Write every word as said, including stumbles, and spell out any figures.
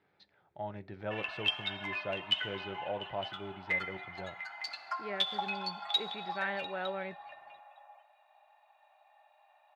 on a developed social media site because of all the possibilities that it opens up. Yeah, because I mean, if you design it well or anything.